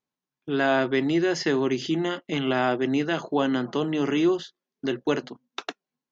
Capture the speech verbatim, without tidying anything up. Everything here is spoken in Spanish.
La avenida se origina en la avenida Juan Antonio Ríos del Puerto.